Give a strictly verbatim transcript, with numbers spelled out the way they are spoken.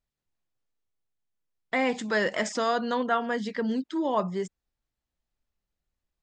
É, tipo, é é só não dar uma dica muito óbvia.